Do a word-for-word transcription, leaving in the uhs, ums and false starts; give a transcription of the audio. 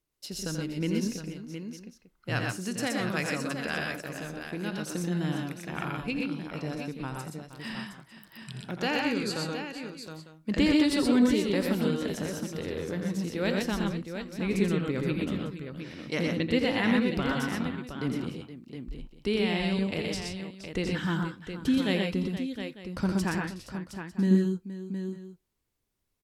som et menneske. Ja, så det taler man faktisk om, at der er altså kvinder, der simpelthen er afhængige af deres vibrator. Og der er det jo så. Men det er jo så uanset hvad for noget. Altså, det, hvad man siger, det er jo alt sammen negativt, når det bliver afhængigt af noget. Ja, men det der er med vibrator, det er jo, at den har direkte kontakt med